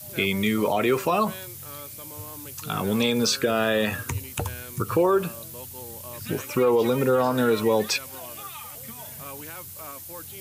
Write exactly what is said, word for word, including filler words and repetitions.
a new audio file. Uh, we'll name this guy record. We'll throw a limiter on there as well too.